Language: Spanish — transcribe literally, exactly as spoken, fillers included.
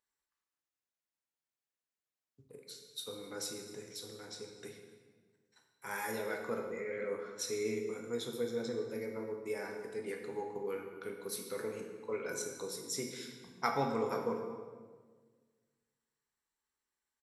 Son las siete, son las siete. Ah, ya me acordé, pero sí, bueno, eso fue en la Segunda Guerra Mundial, que tenía como, como el, el cosito rojito con las cositas. Sí, Japón, por lo Japón.